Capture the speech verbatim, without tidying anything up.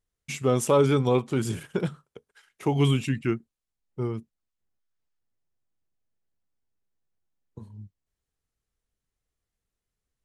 Ben sadece Naruto izliyorum. Çok uzun çünkü. Evet.